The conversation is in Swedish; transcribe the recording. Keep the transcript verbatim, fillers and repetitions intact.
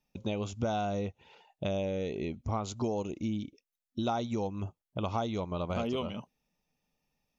Nerosberg, eh, på hans gård i Lajom eller Hajom eller vad heter Hajom, det? Ja.